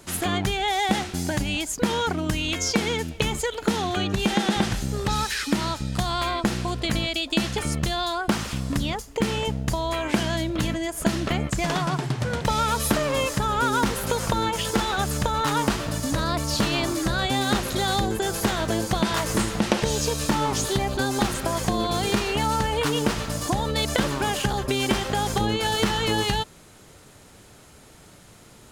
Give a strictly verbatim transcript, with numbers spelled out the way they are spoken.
Совет приз мурлычет песенку я. Наш Мака у двери дети спят, нет и позже мирный сон хотят. По стыкам ступаешь на асфальт, начиная слезы забывать. Ты читаешь след на мостовой, ой, умный пес прошел перед тобой, ой, ой, ой.